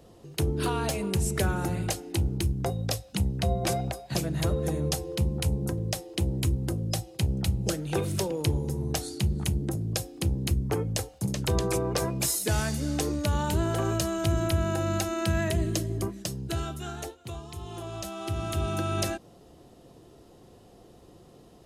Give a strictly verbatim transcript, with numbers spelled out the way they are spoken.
High in the sky, heaven help him when he falls. Diamond light, lover boy.